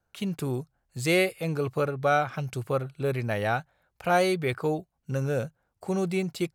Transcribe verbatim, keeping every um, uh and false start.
खिन्थु जे एंगोलफोर बा हान्थुफोर लोरिनाया फ्राय बेखौ नोङो खुनुदिन थिक